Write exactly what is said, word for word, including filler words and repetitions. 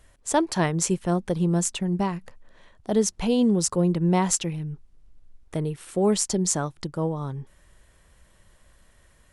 Sometimes he felt that he must turn back, that his pain was going to master him. Then he forced himself to go on.